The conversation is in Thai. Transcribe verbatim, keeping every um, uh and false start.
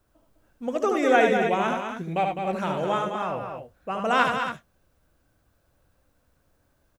มันก็ต้องมีอะไรดีวะถึงแบบมันถามว่าว่างเปล่าว่างปะล่ะ